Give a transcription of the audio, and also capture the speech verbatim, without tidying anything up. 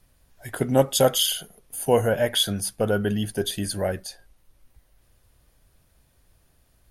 I could not judge for her actions, but I believe that she is right.